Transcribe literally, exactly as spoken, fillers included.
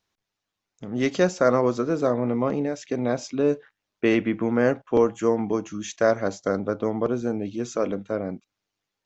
یکی از تناقضات زمان ما این است که نسل بیبی بومر پر جنب و جوش‌تر هستند و دنبال زندگی سالم‌ترند.